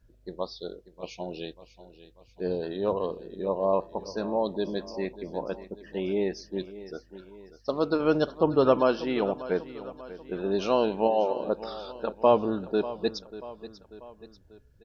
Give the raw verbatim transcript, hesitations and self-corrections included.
qui va se, qui va changer. Euh, Il y aura, il y aura forcément des métiers qui vont être créés suite. Ça va devenir comme de la magie en fait. Les gens ils vont être capables de, d'exp-